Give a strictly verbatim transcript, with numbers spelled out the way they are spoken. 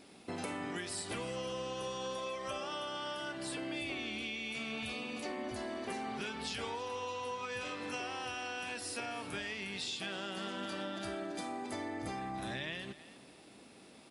Restore unto me the joy of thy salvation.